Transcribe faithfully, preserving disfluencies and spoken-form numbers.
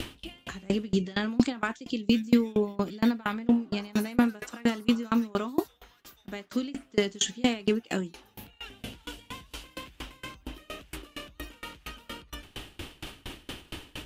هتعجبِك جدًا، أنا ممكن أبعت لِك الفيديو اللي أنا باعمله، يعني أنا دايمًا باتفرج على الفيديو وأعمل وراهم، هابعته لِك ت تشوفيه هيعجبِك أوي.